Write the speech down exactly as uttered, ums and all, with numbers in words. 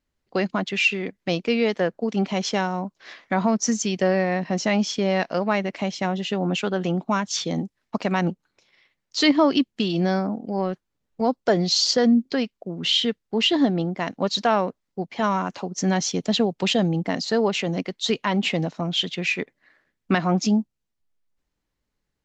规划就是每个月的固定开销，然后自己的很像一些额外的开销，就是我们说的零花钱 （pocket money）。最后一笔呢，我我本身对股市不是很敏感，我知道股票啊、投资那些，但是我不是很敏感，所以我选了一个最安全的方式，就是买黄金。